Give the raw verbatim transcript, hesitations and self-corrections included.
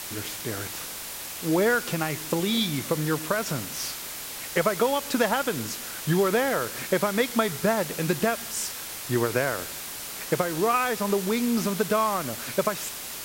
your spirit. Where can I flee from your presence? If I go up to the heavens, you are there. If I make my bed in the depths, you are there. If I rise on the wings of the dawn, if I